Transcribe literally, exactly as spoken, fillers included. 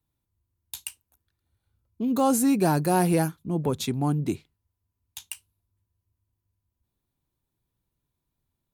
Ngozi ga-aga ahịa n'ụbọchị Mọnde.